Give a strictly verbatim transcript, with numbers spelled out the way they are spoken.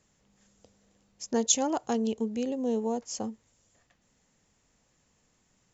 сначала они убили моего отца